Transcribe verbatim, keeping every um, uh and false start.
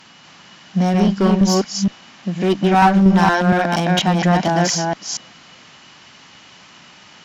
Mary Gomes, Vikram Nair and Chandra Das.